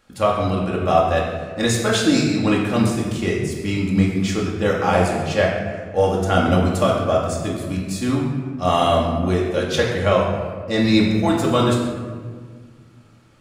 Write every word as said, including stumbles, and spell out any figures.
Talking a little bit about that, and especially when it comes to kids, being making sure that their eyes are checked all the time. I know we talked about this, I think it was week two, um, with uh, Check Your Health, and the importance of understanding